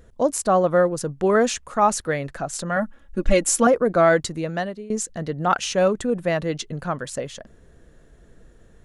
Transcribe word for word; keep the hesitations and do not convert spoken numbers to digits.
Old Stolliver was a boorish, cross-grained customer who paid slight regard to the amenities and did not show to advantage in conversation.